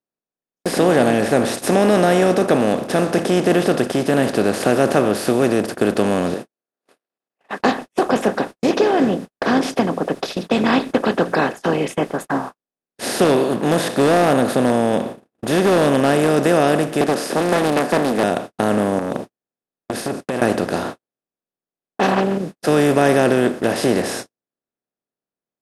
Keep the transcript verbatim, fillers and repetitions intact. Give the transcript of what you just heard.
そうじゃないです。多分質問の内容とかも、ちゃんと聞いてる人と聞いてない人で差が多分すごい出てくると思うので。あ、そっかそっか。授業に関してのこと聞いてないってことか、そういう生徒さんは。そう、もしくは、なんかその、授業の内容ではあるけど、そんなに中身が、あの、薄っぺらいとか、そういう場合があるらしいです。